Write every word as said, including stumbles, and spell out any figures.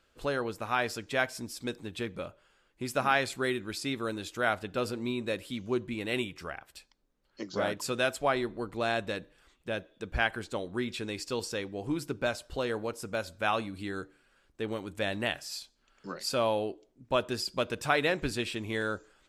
player was the highest, like Jackson Smith-Njigba. He's the highest rated receiver in this draft. It doesn't mean that he would be in any draft. Exactly. Right? So that's why you're, we're glad that that the Packers don't reach and they still say, well, who's the best player? What's the best value here? They went with Van Ness. Right. So, but this, but the tight end position here,